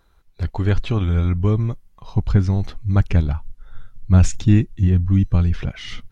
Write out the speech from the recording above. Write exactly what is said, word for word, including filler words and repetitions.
La couverture de l'album représente Makala, masqué et ébloui par les flashs.